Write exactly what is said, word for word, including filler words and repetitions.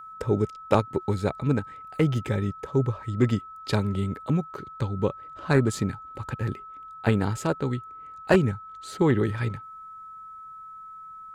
ꯊꯧꯕ ꯇꯥꯛꯄ ꯑꯣꯖꯥ ꯑꯃꯅ ꯑꯩꯒꯤ ꯒꯥꯔꯤ ꯊꯧꯕ ꯍꯩꯕꯒꯤ ꯆꯥꯡꯌꯦꯡ ꯑꯃꯨꯛ ꯇꯧꯕ ꯍꯥꯏꯕꯁꯤꯅ ꯄꯥꯈꯠꯍꯜꯂꯤ꯫ ꯑꯩꯅ ꯑꯥꯁꯥ ꯇꯧꯏ ꯑꯩꯅ ꯁꯣꯏꯔꯣꯏ ꯍꯥꯏꯅ꯫